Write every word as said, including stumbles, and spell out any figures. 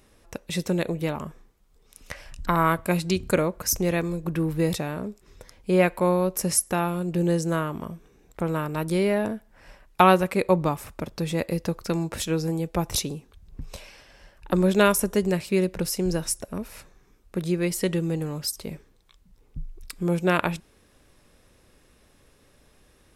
že to neudělá. A každý krok směrem k důvěře je jako cesta do neznáma. Plná naděje, ale taky obav, protože i to k tomu přirozeně patří. A možná se teď na chvíli prosím zastav, podívej se do minulosti. Možná až